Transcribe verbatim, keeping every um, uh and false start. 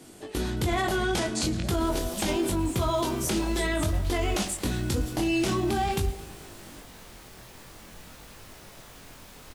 Never let you go. Trains and boats and aeroplanes took me away.